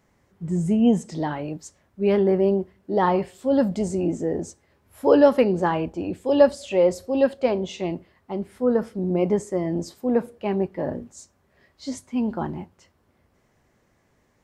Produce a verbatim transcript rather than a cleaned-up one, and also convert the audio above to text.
diseased lives. We are living life full of diseases, full of anxiety, full of stress, full of tension, and full of medicines, full of chemicals. Just think on it.